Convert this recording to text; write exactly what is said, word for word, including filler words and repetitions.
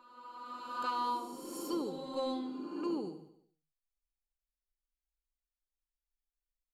高速公路。